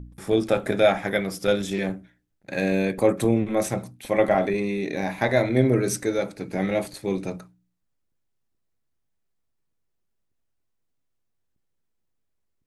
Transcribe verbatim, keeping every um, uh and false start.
طفولتك كده حاجة نوستالجيا. آه، كرتون مثلا كنت بتتفرج عليه، آه، حاجة ميموريز كده كنت بتعملها في طفولتك.